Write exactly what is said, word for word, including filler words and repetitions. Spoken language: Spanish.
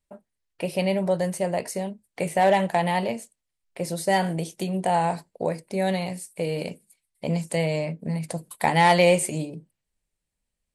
que genere un potencial de acción, que se abran canales, que sucedan distintas cuestiones eh, en este, en estos canales y